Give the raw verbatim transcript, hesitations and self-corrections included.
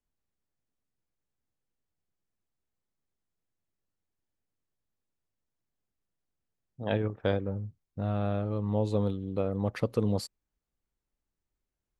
ايوه فعلا. آه، معظم الماتشات المصرية